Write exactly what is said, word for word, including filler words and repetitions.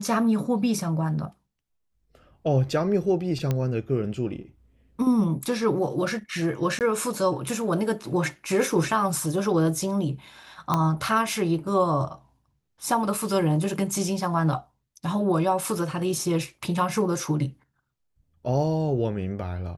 加密货币相关的。哦，加密货币相关的个人助理。嗯，就是我，我是直，我是负责，就是我那个我是直属上司，就是我的经理，嗯、他是一个项目的负责人，就是跟基金相关的，然后我要负责他的一些事平常事务的处理。哦，我明白了。